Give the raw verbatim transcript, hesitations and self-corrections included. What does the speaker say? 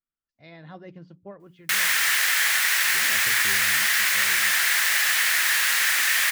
and how they can support what you're doing. Yeah, thank you.